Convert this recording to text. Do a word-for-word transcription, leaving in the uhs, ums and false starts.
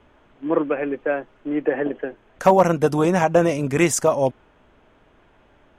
marba helitaan niyada helitaan ka waran dadweynaha dhan ee Ingiriiska oo